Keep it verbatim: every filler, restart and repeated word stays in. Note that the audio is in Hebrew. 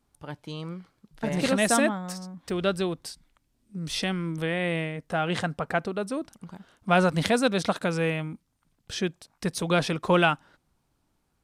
פרטים. את נכנסת, תעודת זהות, שם ותאריך הנפקת תעודת זהות, ואז את נכנסת ויש לך כזה פשוט תצוגה של כל